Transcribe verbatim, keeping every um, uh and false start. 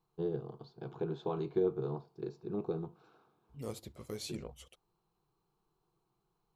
Et, euh, et après le soir, les cups, euh, non, c'était c'était long quand même, hein. Non, c'était pas facile, hein, surtout.